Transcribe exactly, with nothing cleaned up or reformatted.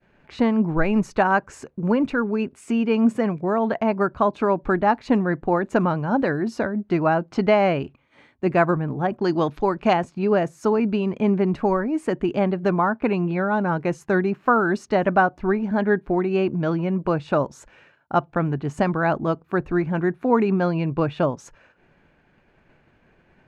grain stocks, winter wheat seedings, and world agricultural production reports, among others, are due out today. The government likely will forecast U S soybean inventories at the end of the marketing year on August thirty-first at about three hundred forty-eight million bushels, up from the December outlook for three hundred forty million bushels.